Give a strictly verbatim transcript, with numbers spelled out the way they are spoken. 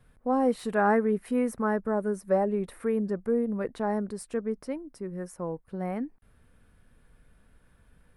Why should I refuse my brother's valued friend a boon which I am distributing to his whole clan?